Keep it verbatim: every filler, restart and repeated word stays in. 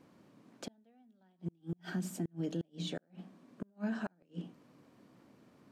Thunder and lightning hasten with leisure, more hurry.